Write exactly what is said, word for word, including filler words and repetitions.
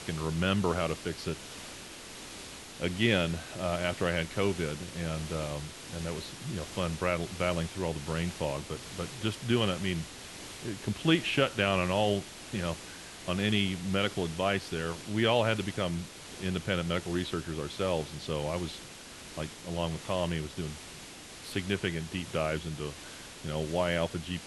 and remember how to fix it again uh, after I had COVID, and um, and that was you know fun battle, battling through all the brain fog. But but just doing it, I mean, complete shutdown on all you know on any medical advice. There, we all had to become independent medical researchers ourselves, and so I was like along with Tommy was doing significant deep dives into you know why alpha G